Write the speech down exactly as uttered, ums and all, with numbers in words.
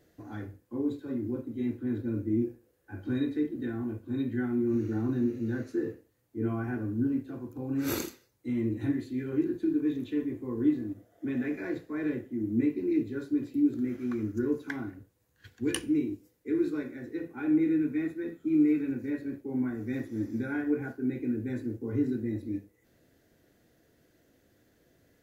I always tell you what the game plan is going to be. I plan to take you down. I plan to drown you on the ground, and, and that's it. You know, I had a really tough opponent in Henry Cejudo. He's a two-division champion for a reason. Man, that guy's fight I Q, making the adjustments he was making in real time with me, it was like as if I made an advancement, he made an advancement for my advancement, and then I would have to make an advancement for his advancement.